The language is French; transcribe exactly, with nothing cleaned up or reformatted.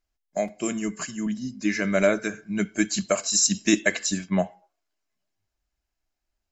Antonio Priuli, déjà malade, ne peut y participer activement.